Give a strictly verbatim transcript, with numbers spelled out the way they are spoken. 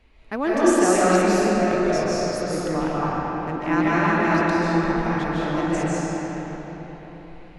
I want to sell you something that is dry and add to the